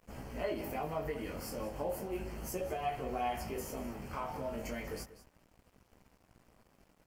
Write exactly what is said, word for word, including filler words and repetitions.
Hey, you found my video. So hopefully sit back, relax, get some popcorn and drink or something.